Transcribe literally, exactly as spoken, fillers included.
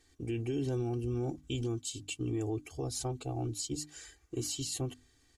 de deux amendements identiques, numéros trois cent quarante-six et six cent trente.